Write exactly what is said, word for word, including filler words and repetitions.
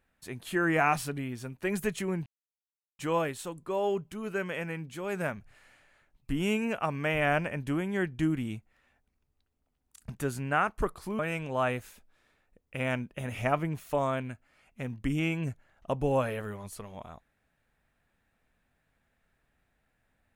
and curiosities and things that you enjoy. So go do them and enjoy them. Being a man and doing your duty does not preclude enjoying life and and having fun and being a boy every once in a while.